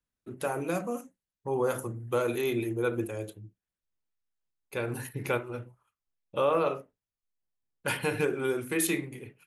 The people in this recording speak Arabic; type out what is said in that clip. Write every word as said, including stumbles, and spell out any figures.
بتاع اللعبة، هو ياخد بقى الايه الايميلات بتاعتهم. كان كان اه الفيشنج